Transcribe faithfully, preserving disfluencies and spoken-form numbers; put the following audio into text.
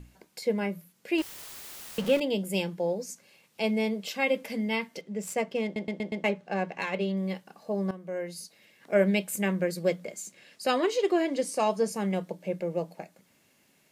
to my pre beginning examples and then try to connect the second type of adding whole numbers or mixed numbers with this. So I want you to go ahead and just solve this on notebook paper real quick.